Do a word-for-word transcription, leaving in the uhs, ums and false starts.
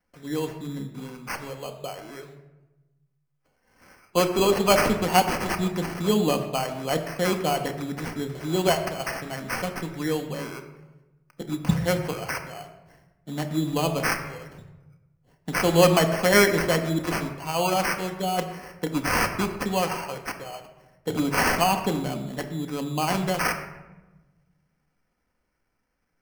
We'll see you loved by you. Or for those of us who perhaps just need to feel loved by you, I pray, God, that you would just reveal that to us tonight in such a real way, that you care for us, God, and that you love us, Lord. And so, Lord, my prayer is that you would just empower us, Lord God, that you would speak to our hearts, God, that you would soften them, and that you would remind us